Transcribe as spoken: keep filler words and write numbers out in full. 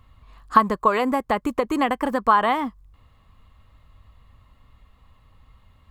அந்த குழந்தை தத்தி தத்தி நடக்கிறத பாரேன்.